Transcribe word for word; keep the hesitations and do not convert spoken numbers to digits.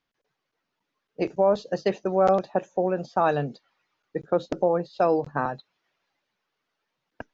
It was as if the world had fallen silent because the boy's soul had.